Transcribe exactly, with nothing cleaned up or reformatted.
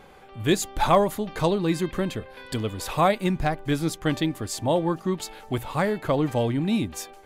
This powerful color laser printer delivers high-impact business printing for small work groups with higher color volume needs.